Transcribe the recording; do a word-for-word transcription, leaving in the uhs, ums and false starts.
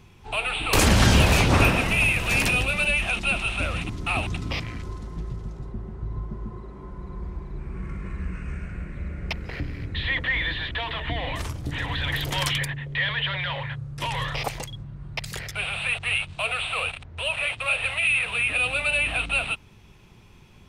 Understood. Immediately and eliminate as necessary. Out. C P, this is Delta four. There was an explosion. Damage unknown. Over. This is C P. Understood. Locate threat immediately and eliminate as necessary.